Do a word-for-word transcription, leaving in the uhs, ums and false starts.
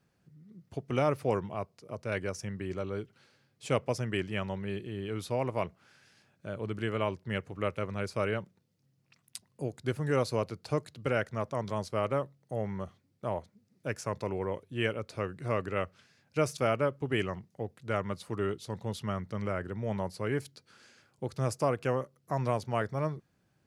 populär form att, att äga sin bil eller köpa sin bil genom i, i U S A i alla fall. Eh, och det blir väl allt mer populärt även här i Sverige. Och det fungerar så att ett högt beräknat andrahandsvärde om ja, x antal år då, ger ett hög, högre restvärde på bilen. Och därmed får du som konsument en lägre månadsavgift. Och den här starka andrahandsmarknaden